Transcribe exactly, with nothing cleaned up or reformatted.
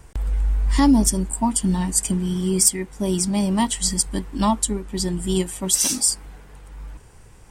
Hamilton quaternions can be used to replace many matrices but not to represent Vier-Furstens.